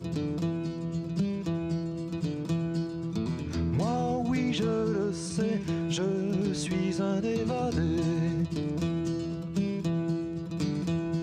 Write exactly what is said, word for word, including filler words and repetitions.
Moi oui je le sais, je suis un évadé.